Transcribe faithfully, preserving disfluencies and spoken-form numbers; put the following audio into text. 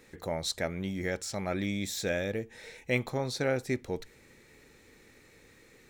amerikanska nyhetsanalyser, en konservativ podcast